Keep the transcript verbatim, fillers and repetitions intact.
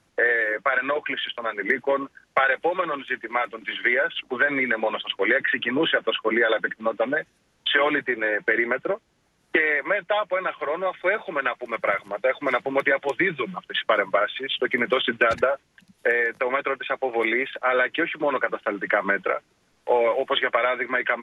ε, παρενόχλησης των ανηλίκων, παρεπόμενων ζητημάτων της βίας, που δεν είναι μόνο στα σχολεία, ξεκινούσε από τα σχολεία αλλά επεκτηνόταν σε όλη την ε, περίμετρο. Και μετά από ένα χρόνο, αφού έχουμε να πούμε πράγματα, έχουμε να πούμε ότι αποδίδουν αυτές οι παρεμβάσεις, το κινητό στην τσάντα, ε, το μέτρο της αποβολής, αλλά και όχι μόνο κατασταλτικά μέτρα, όπως για παράδειγμα η,